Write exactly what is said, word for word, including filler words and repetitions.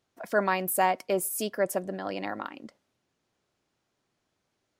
for mindset is Secrets of the Millionaire Mind.